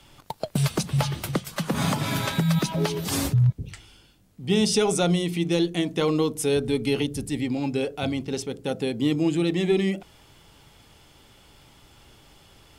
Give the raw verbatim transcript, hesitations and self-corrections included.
Bien, chers amis fidèles internautes de Guérit T V Monde, amis téléspectateurs, bien bonjour et bienvenue